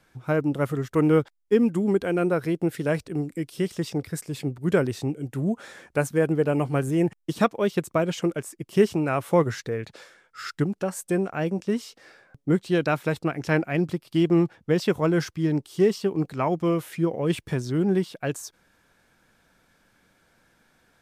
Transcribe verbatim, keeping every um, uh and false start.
halben, dreiviertel Stunde im Du miteinander reden, vielleicht im kirchlichen, christlichen, brüderlichen Du. Das werden wir dann nochmal sehen. Ich habe euch jetzt beide schon als kirchennah vorgestellt. Stimmt das denn eigentlich? Mögt ihr da vielleicht mal einen kleinen Einblick geben? Welche Rolle spielen Kirche und Glaube für euch persönlich als